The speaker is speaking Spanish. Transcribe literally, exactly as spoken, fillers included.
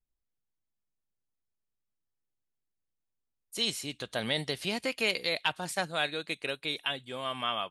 Sí, sí, totalmente. Fíjate que eh, ha pasado algo que creo que ah, yo amaba.